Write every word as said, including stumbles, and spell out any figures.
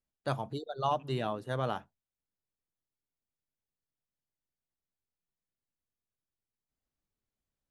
แต่ของพี่มันรอบเดียวใช่ป่ะล่ะ